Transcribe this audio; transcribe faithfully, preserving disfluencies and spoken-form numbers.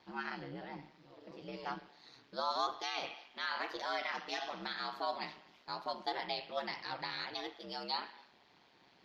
hoa nữa này các chị lên lắm. Rồi ok, nào các chị ơi, nào tiếp một mã áo phông này, áo phông rất là đẹp luôn này, áo đá nha các chị yêu nhá.